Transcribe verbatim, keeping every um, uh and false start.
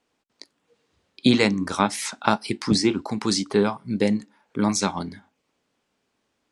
Hélène Graf a épousé le compositeur Ben Lanzarone.